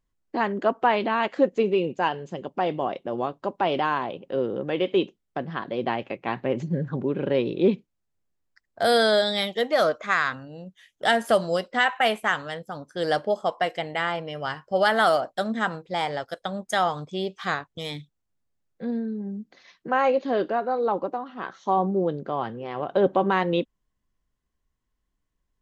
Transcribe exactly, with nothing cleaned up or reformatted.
จันก็ไปได้คือจริงๆจันฉันก็ไปบ่อยแต่ว่าก็ไปได้เออไม่ได้ติดปัญหาใดๆกับการไปจันทบุรีเอองั้นก็เดี๋ยวถามเอ่อสมมุติถ้าไปสามวันสองคืนแล้วพวกเขาไปกันได้ไหมวะเพราะว่าเราต้องทำแพลนเราก็ต้องจองที่พักไงอืมไม่เธอก็ต้องเราก็ต้องหาข้อมูลก่อนไงว่าเออประมาณนี้